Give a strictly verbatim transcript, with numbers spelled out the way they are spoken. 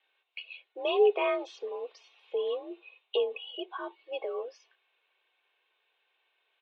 Many dance moves seen in hip hop videos.